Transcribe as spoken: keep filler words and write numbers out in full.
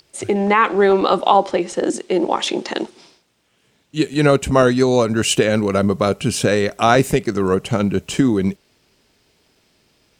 in that room of all places in Washington. You, you know, Tamara, you'll understand what I'm about to say. I think of the rotunda, too, and